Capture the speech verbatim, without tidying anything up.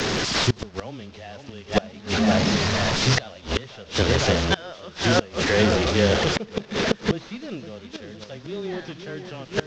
super Roman Catholic, like, like she's got like bishops or something. She's like crazy, yeah. But she didn't go to church. Like we only went to church on